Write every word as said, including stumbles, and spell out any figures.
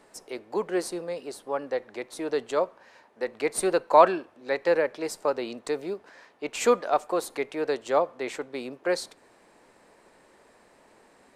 A good resume is one that gets you the job, that gets you the call letter at least for the interview. It should of course get you the job, they should be impressed.